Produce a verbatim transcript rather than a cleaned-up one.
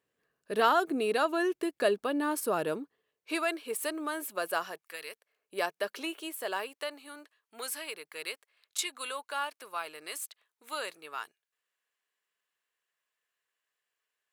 راگ نیراول تہٕ کلپناسوارم ہِوین حِصن منز وضاحت كٔرِتھ یا تخلیقی صلٲحیتن ہُند مُظٲہرٕ كٔرِتھ چھِ گلوکار تہٕ وائلنسٹ وٲرۍ نِوان۔